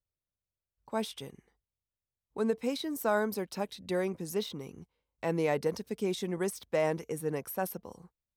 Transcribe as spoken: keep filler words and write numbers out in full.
Question: when the patient's arms are tucked during positioning and the identification wristband is inaccessible,